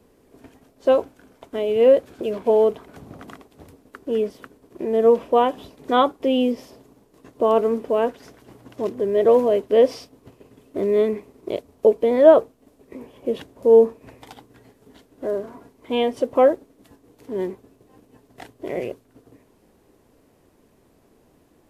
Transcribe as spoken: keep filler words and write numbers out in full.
So, how you do it, you hold these middle flaps, not these bottom flaps, hold the middle like this, and then it, open it up. Just pull her hands apart, and then there you go.